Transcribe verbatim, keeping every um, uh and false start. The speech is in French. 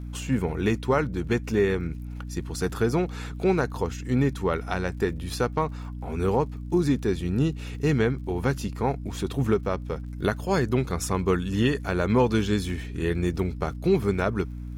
suivant l'étoile de Bethléem. C'est pour cette raison qu'on accroche une étoile à la tête du sapin en Europe, aux États-Unis et même au Vatican où se trouve le pape. La croix est donc un symbole lié à la mort de Jésus et elle n'est donc pas convenable